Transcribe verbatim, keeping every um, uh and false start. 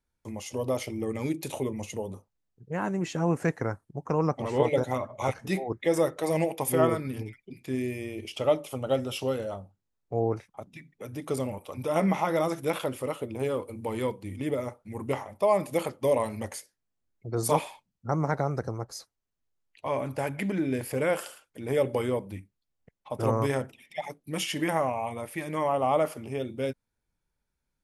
المشروع ده عشان لو نويت تدخل المشروع ده. يعني مش قوي فكره، ممكن اقول لك انا مشروع بقول لك تاني. ه- ماشي، هديك قول. كذا كذا نقطة فعلا، قول لأن قول. كنت اشتغلت في المجال ده شوية يعني. قول. هديك اديك كذا نقطة. انت اهم حاجة انا عايزك تدخل الفراخ اللي هي البياض دي، ليه بقى مربحة؟ طبعا انت داخل تدور على المكسب، بالظبط. صح؟ اهم حاجه عندك المكسب. اه، انت هتجيب الفراخ اللي هي البياض دي، اه. هتربيها، هتمشي بيها على في انواع العلف اللي هي البادي